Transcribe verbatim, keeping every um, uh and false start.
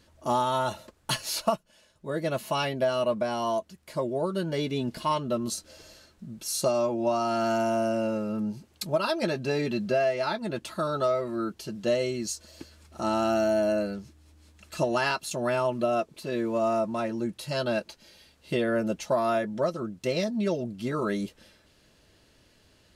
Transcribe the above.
Uh, so we're going to find out about coordinating condoms. So uh, what I'm going to do today, I'm going to turn over today's uh, collapse roundup to uh, my lieutenant here in the tribe, Brother Daniel Geary.